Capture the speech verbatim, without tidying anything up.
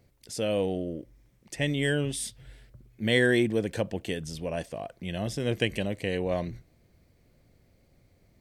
So ten years married with a couple kids is what I thought, you know? So they're thinking, okay, well,